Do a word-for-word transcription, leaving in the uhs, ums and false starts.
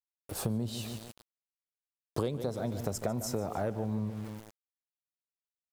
für mich bringt das eigentlich das ganze Album